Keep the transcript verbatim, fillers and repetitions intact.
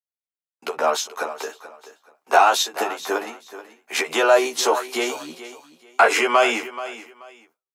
Dodal Sokrates. Dá se tedy tvrdit, že dělají, co chtějí a že mají